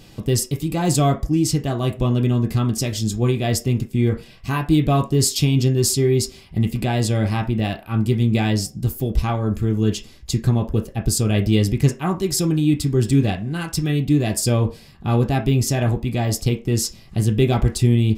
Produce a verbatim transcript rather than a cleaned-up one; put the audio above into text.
this. If you guys are, please hit that like button. Let me know in the comment sections, what do you guys think? If you're happy about this change in this series, and if you guys are happy that I'm giving you guys the full power and privilege to come up with episode ideas, because I don't think so many YouTubers do that. Not too many do that. So uh, with that being said, I hope you guys take this as a big opportunity